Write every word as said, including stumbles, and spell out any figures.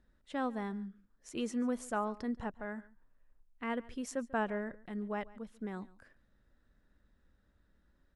Shell them, season with salt and pepper, add a piece of butter and wet with milk.